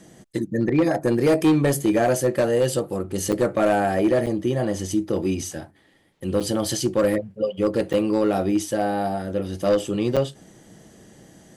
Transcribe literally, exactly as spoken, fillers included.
Sí, Tendría, tendría que investigar acerca de eso porque sé que para ir a Argentina necesito visa. Entonces no sé si, por ejemplo, yo que tengo la visa de los Estados Unidos,